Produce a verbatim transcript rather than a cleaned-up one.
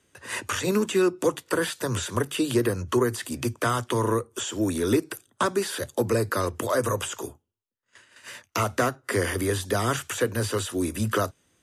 přinutil pod trestem smrti jeden turecký diktátor svůj lid, aby se oblékal po evropsku. A tak hvězdář přednesl svůj výklad.